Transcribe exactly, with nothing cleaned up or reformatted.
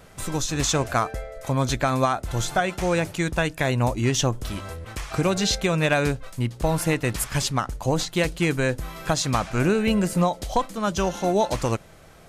お過ごしでしょうか。この時間は都市対抗野球大会の優勝旗黒字式を狙う日本製鉄鹿島公式野球部鹿島ブルーウィングスのホットな情報をお届け。